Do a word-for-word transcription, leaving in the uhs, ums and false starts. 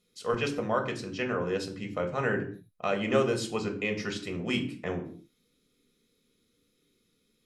or just the markets in general, the S and P five hundred, uh, you know this was an interesting week. And